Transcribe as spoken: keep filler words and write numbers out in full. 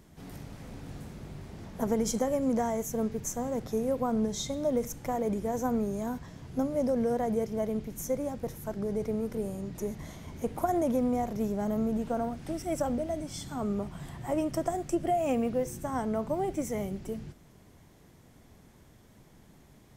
La felicità che mi dà essere un pizzaiolo è che io quando scendo le scale di casa mia non vedo l'ora di arrivare in pizzeria per far godere i miei clienti. E quando che mi arrivano e mi dicono ma tu sei Isabella Deschamps, hai vinto tanti premi quest'anno, come ti senti?